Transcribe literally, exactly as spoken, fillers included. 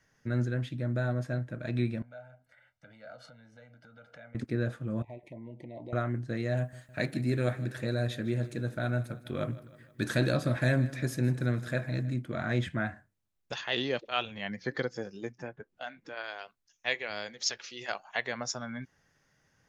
إن انزل امشي جنبها مثلا، طب اجري جنبها، طب هي اصلا ازاي بتقدر تعمل كده، فلو هل كان ممكن اقدر اعمل زيها. حاجات كتير الواحد بيتخيلها شبيهة لكده فعلا، فبتبقى بتخلي اصلا الحياة بتحس ان انت لما تتخيل الحاجات دي تبقى عايش معاها. ده حقيقة فعلا، يعني فكرة اللي انت تبقى انت حاجة نفسك فيها او حاجة مثلا